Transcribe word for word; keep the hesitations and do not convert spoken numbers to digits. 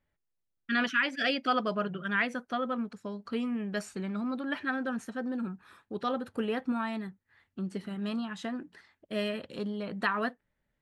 انا مش عايزه اي طلبه برضو، انا عايزه الطلبه المتفوقين بس، لان هم دول اللي احنا نقدر نستفاد منهم، وطلبه كليات معينه. انت فاهماني؟ عشان آه، الدعوات